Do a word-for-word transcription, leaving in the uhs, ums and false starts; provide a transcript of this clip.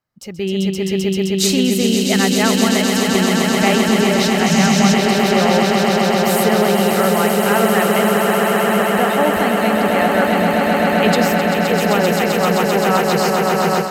to be cheesy, and I don't want it to be babyish, and I don't want it to feel silly or like, I don't know. And the whole thing came together, and it just, it's just one of those things where I'm like, oh God, just